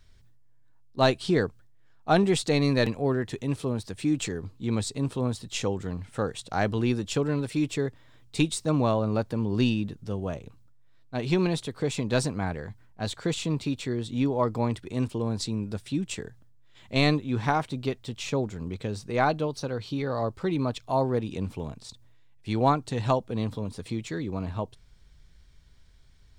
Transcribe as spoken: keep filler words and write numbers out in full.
Like here, understanding that in order to influence the future, you must influence the children first. I believe the children of the future, teach them well and let them lead the way. Now, humanist or Christian doesn't matter. As Christian teachers, you are going to be influencing the future. And you have to get to children because the adults that are here are pretty much already influenced. If you want to help and influence the future, you want to help